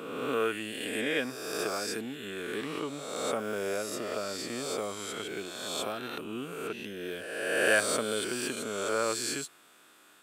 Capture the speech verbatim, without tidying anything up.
Og vi er igen. Jeg er inde i Vinklubben, som jeg altid plejer at sige, så husk at spille ansvarligt derude, fordi ja, som spilletipsene desværre også i sidste